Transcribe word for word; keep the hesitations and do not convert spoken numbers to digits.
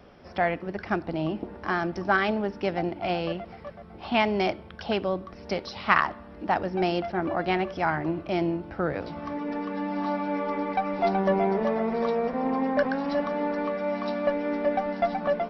Started with a company. Um, design was given a hand-knit cabled stitch hat that was made from organic yarn in Peru.